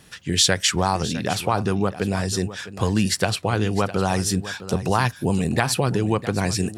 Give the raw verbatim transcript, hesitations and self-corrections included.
your sexuality. That's why they're weaponizing police. That's why they're weaponizing the black woman. That's why they're weaponizing